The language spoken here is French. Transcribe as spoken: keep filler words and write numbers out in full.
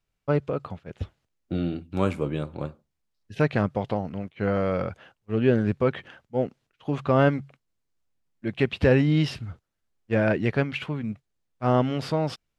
Par époque, en fait. Hmm, ouais, je vois bien, ouais. C'est ça qui est important. Donc euh, aujourd'hui, à nos époques, bon, je trouve quand même le capitalisme, il y a, il y a quand même, je trouve, une, enfin, à mon sens.